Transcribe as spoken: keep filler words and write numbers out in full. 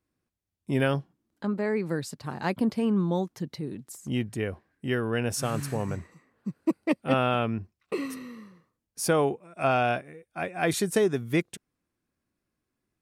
You know? I'm very versatile. I contain multitudes. You do. You're a Renaissance woman. um, so uh, I, I should say the victory